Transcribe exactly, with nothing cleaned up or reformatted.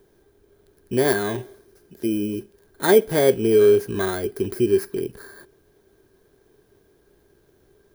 Now, the iPad mirrors my computer screen.